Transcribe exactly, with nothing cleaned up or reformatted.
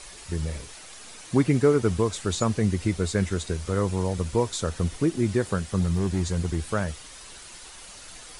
be made. We can go to the books for something to keep us interested, but overall the books are completely different from the movies, and to be frank,